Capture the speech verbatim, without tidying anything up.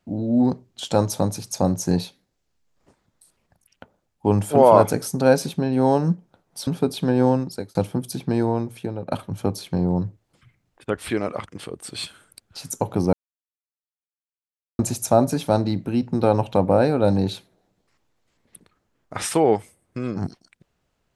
U Stand zwanzig zwanzig. Rund Boah, fünfhundertsechsunddreißig Millionen, zweiundvierzig Millionen, sechshundertfünfzig Millionen, vierhundertachtundvierzig Millionen. ich sag vierhundertachtundvierzig. Ich hätte es auch gesagt. zwanzig zwanzig, waren die Briten da noch dabei oder nicht? Ach so. Hm. Hm.